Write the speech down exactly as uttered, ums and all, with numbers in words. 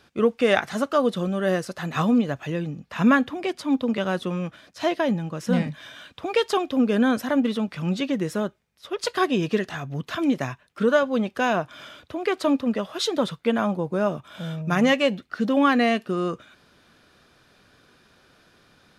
이렇게 다섯 가구 전후로 해서 다 나옵니다. 반려인. 다만 통계청 통계가 좀 차이가 있는 것은 네. 통계청 통계는 사람들이 좀 경직이 돼서 솔직하게 얘기를 다 못합니다. 그러다 보니까 통계청 통계가 훨씬 더 적게 나온 거고요. 음. 만약에 그동안에 그